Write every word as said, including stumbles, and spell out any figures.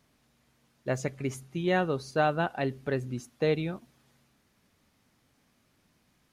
La sacristía adosada al presbiterio.